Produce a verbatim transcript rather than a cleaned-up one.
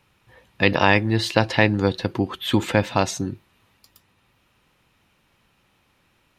ein eigenes Lateinwörterbuch zu verfassen.